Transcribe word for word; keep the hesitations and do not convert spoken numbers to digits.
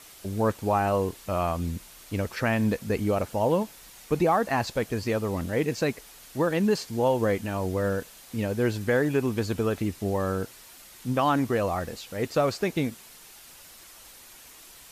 worthwhile, um, you know, trend that you ought to follow. But the art aspect is the other one, right? It's like, we're in this lull right now where, you know, there's very little visibility for non-Grail artists, right? So I was thinking,